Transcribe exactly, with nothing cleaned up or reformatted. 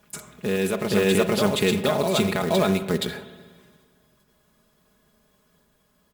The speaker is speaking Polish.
Zapraszam Cię, Zapraszam cię do odcinka o landing page'ach.